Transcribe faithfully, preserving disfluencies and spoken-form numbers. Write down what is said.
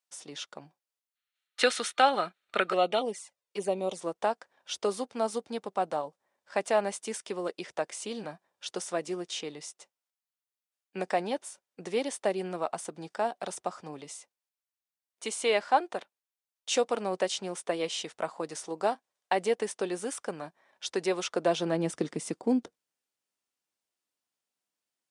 слишком. Тёс устала, проголодалась и замерзла так, что зуб на зуб не попадал, хотя она стискивала их так сильно, что сводила челюсть. Наконец, двери старинного особняка распахнулись. «Тесея Хантер?» — чопорно уточнил стоящий в проходе слуга, одетый столь изысканно, что девушка даже на несколько секунд